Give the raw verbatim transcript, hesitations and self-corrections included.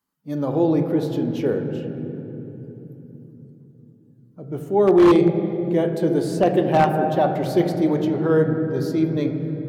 in the Holy Christian Church. Before we get to the second half of chapter sixty, which you heard this evening